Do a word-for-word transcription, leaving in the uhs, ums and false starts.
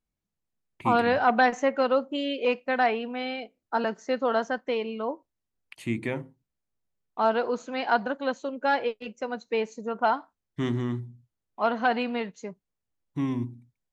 ठीक और है। अब ऐसे करो कि एक कढ़ाई में अलग से थोड़ा सा तेल लो, ठीक है। और उसमें अदरक लहसुन का एक चम्मच पेस्ट जो था, हम्म हम्म और हरी मिर्च, हम्म।